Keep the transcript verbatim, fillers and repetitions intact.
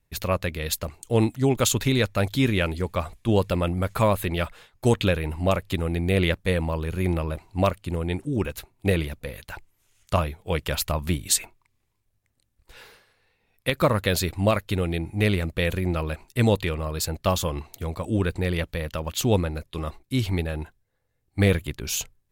strategeista, on julkaissut hiljattain kirjan, joka tuo tämän McCarthyn ja Kotlerin markkinoinnin neljä P-mallin rinnalle markkinoinnin uudet neljä P:tä, tai oikeastaan viisi. Eka rakensi markkinoinnin neljän P:n rinnalle emotionaalisen tason, jonka uudet neljä P:tä ovat suomennettuna ihminen, merkitys